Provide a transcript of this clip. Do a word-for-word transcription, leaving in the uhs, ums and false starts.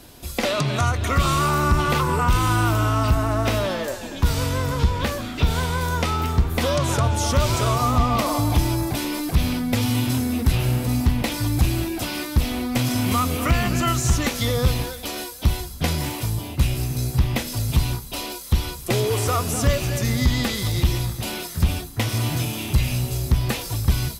And I cry for some shelter. My friends are seeking for some safety.